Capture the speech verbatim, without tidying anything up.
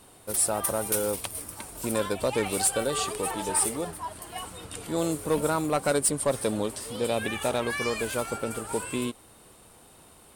să atragă tineri de toate vârstele și copii, desigur. E un program la care țin foarte mult, de reabilitarea locurilor de joacă pentru copii.